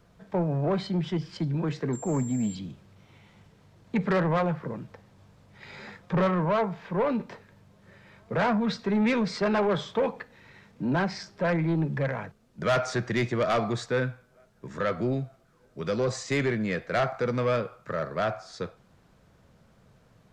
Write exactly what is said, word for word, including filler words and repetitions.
по восемьдесят седьмой стрелковой дивизии и прорвала фронт. Прорвав фронт, враг устремился на восток, на Сталинград. двадцать третьего августа врагу удалось севернее Тракторного прорваться